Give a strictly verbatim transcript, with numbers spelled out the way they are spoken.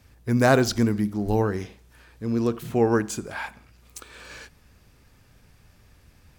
And that is going to be glory. And we look forward to that.